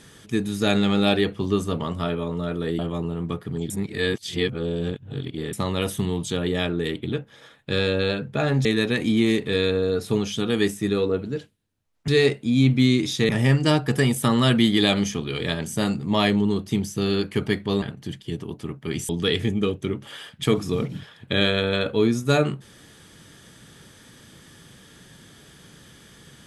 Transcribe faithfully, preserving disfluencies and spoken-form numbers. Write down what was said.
düzenlemeler yapıldığı zaman hayvanlarla ilgili, hayvanların bakımı ilgili, e, şey, e, öyle, insanlara sunulacağı yerle ilgili e, bence şeylere iyi e, sonuçlara vesile olabilir. Bence iyi bir şey. Hem de hakikaten insanlar bilgilenmiş oluyor. Yani sen maymunu, timsahı, köpek balığı yani Türkiye'de oturup böyle İstanbul'da evinde oturup çok zor. E, o yüzden